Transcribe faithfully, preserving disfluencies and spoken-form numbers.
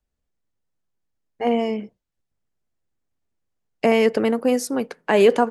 É, é, eu também não conheço muito. Aí eu tava